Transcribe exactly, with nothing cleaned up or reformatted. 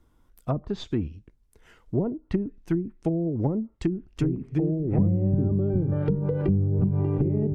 Up to speed. One, two, three, four, one, two, three, four, one, two.